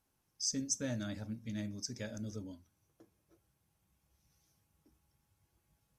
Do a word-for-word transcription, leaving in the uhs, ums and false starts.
Since then I haven't been able to get another one.